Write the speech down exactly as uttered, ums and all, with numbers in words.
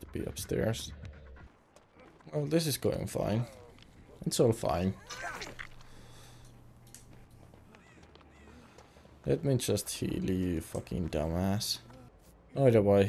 to be upstairs. Oh, this is going fine. It's all fine. Let me just heal you, fucking dumbass. Either way,